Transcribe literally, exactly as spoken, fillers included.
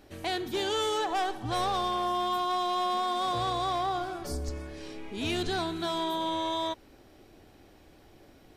and you have lost. You don't know.